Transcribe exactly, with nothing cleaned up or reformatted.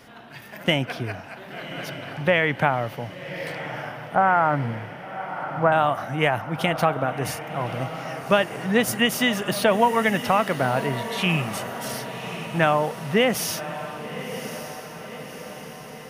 Thank you. It's very powerful. Um, well, yeah, we can't talk about this all day. But this, this is, so what we're going to talk about is Jesus. No, this,